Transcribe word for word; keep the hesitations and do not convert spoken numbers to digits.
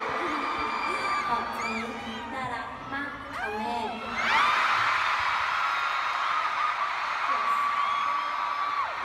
ขอบคุณน่ารักมากค่ะแม่ Yes